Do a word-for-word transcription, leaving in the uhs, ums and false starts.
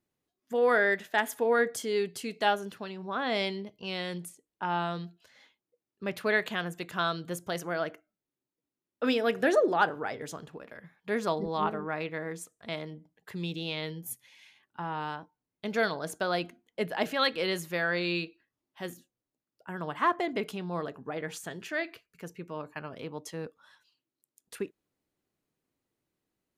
forward, fast forward to two thousand twenty-one, and um, my Twitter account has become this place where, like, I mean, like, there's a lot of writers on Twitter. There's a mm-hmm. lot of writers and comedians uh, and journalists, but like, it's, I feel like it is very, has, I don't know what happened, but it became more like writer centric because people are kind of able to tweet